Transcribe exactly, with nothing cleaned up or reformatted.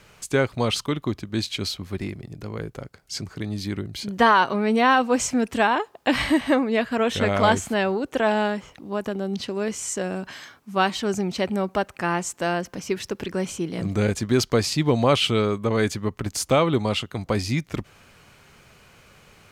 Маш, сколько у тебя сейчас времени? Давай так, синхронизируемся. Да, у меня восемь утра, у меня хорошее, Кайф. классное утро. Вот оно началось с вашего замечательного подкаста. Спасибо, что пригласили. Да, тебе спасибо. Маша, давай я тебя представлю. Маша — композитор.